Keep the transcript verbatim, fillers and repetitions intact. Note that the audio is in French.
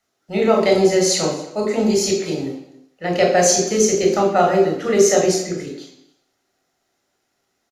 Nulle organisation, aucune discipline. L'incapacité s'était emparée de tous les services publics.